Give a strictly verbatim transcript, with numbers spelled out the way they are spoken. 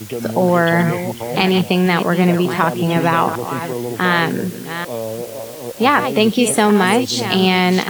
or anything that we're going to be talking about. Um, yeah, thank you so much. And